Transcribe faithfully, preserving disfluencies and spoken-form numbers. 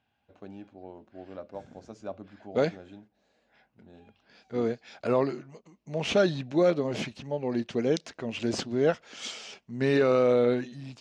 la poignée pour, pour ouvrir la porte. Bon, ça, c'est un peu plus courant, Ouais, j'imagine. Mais ouais, ouais. Alors, le- mon chat, il boit dans, effectivement dans les toilettes quand je laisse ouvert, mais euh, il,